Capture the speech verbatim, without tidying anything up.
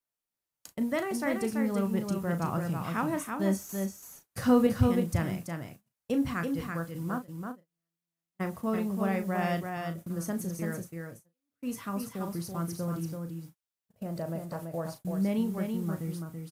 And then I started then digging I started a little bit deeper about, okay, about, how has how this, this COVID, COVID pandemic, pandemic impacted, impacted working mothers? Mother. I'm quoting I'm what I read, read from the Census Bureau. Bureau. Increased household, household responsibilities, responsibilities pandemic, pandemic forced many working many mothers, mothers